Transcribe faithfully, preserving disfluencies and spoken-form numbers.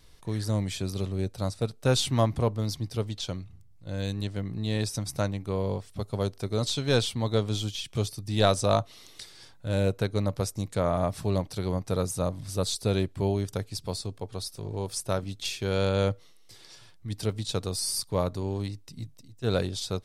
I znowu mi się zroluje transfer. Też mam problem z Mitroviczem. Nie wiem, nie jestem w stanie go wpakować do tego. Znaczy, wiesz, mogę wyrzucić po prostu Diaza, tego napastnika Fulham, którego mam teraz za, za cztery i pół i w taki sposób po prostu wstawić Mitrowicza do składu i, i, i tyle. Jeszcze